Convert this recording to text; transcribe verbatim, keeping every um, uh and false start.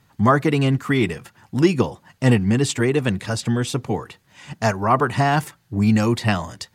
marketing and creative, legal, and administrative and customer support. At Robert Half, we know talent.